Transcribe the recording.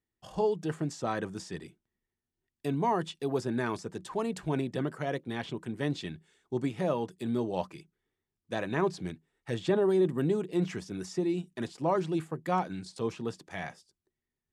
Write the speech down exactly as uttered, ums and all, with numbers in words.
a whole different side of the city. In March, it was announced that the twenty twenty Democratic National Convention will be held in Milwaukee. That announcement has generated renewed interest in the city and its largely forgotten socialist past.